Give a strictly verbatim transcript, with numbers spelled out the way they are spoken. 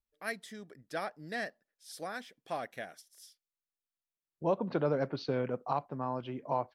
itube.net slash podcasts. Welcome to another episode of Ophthalmology Off